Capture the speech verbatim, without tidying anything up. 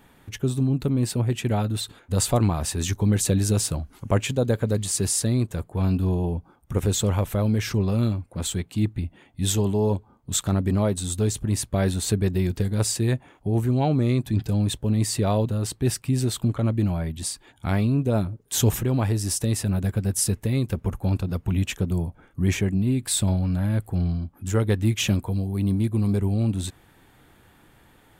do mundo também são retirados das farmácias de comercialização. A partir da década de sessenta, quando o professor Rafael Mechoulam, com a sua equipe, isolou os canabinoides, os dois principais, o C B D e o T H C, houve um aumento, então, exponencial das pesquisas com canabinoides. Ainda sofreu uma resistência na década de setenta por conta da política do Richard Nixon, né, com drug addiction como o inimigo número um dos